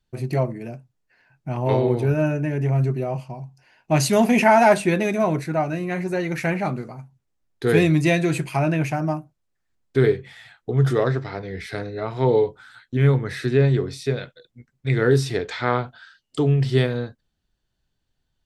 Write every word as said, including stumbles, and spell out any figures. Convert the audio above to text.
我去钓鱼的，然后我觉哦，得那个地方就比较好啊。西蒙菲沙大学那个地方我知道，那应该是在一个山上，对吧？所以你对。们今天就去爬的那个山吗？对，我们主要是爬那个山，然后因为我们时间有限，那个而且它冬天